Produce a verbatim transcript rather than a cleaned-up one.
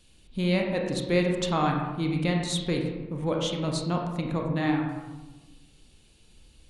Here, at this bed of time, he began to speak of what she must not think of now.